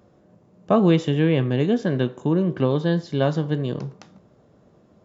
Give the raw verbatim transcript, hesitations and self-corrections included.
Parkway Surgery and Medical Centre Cooling Close and Silas Avenue